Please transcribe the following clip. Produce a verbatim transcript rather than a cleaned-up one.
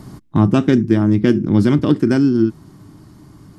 اعتقد يعني كده، وزي ما انت قلت ده